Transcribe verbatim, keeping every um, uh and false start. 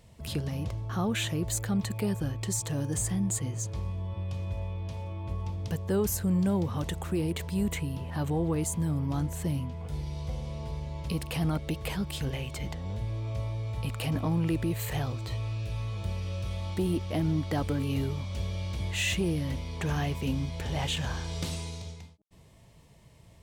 Calculate how shapes come together to stir the senses. But those who know how to create beauty have always known one thing. It cannot be calculated. It can only be felt. B M W, sheer driving pleasure.